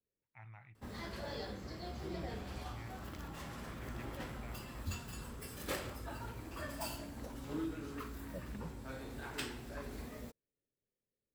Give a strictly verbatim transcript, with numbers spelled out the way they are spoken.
anak itu